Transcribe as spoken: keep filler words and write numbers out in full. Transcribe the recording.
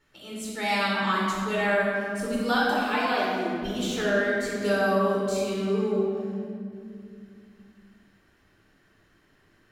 Instagram, on Twitter. So we'd love to highlight you. Be sure to go to